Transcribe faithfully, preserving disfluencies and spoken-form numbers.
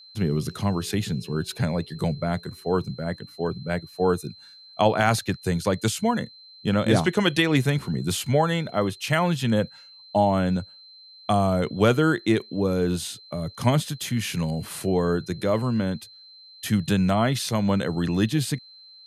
me, it was the conversations where it's kind of like you're going back and forth and back and forth and back and forth. And I'll ask it things like this morning, you know, yeah. it's become a daily thing for me. This morning, I was challenging it on uh, whether it was uh, constitutional for the government to deny someone a religious